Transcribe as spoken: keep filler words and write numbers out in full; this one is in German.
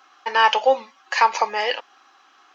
Er nahe drum, kam formell